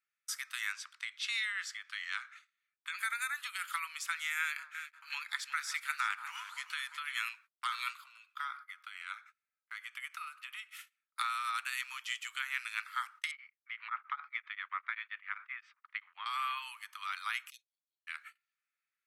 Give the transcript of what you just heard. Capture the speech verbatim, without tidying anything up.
gitu ya, seperti cheers gitu ya. Dan kadang-kadang juga kalau misalnya mengekspresikan aduh gitu, itu yang tangan ke muka gitu ya, kayak gitu-gitu. Jadi uh, ada emoji juga yang dengan hati di mata gitu ya, matanya jadi hati seperti wow gitu, I like it ya.